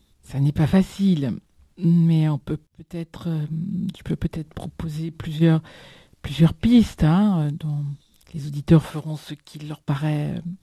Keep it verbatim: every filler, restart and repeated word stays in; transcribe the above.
Ça n'est pas facile, mais on peut peut-être, euh, je peux peut-être proposer plusieurs, plusieurs pistes, hein, dont les auditeurs feront ce qui leur paraît